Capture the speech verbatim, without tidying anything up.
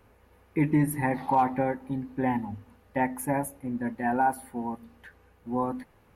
It is headquartered in Plano, Texas in the Dallas-Fort Worth